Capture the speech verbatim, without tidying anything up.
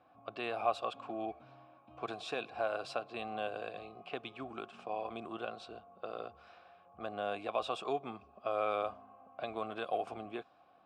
Og det har så også kunne potentielt have sat en, en kæp i hjulet for min uddannelse. Men jeg var så også åben angående det over for min virksomhed.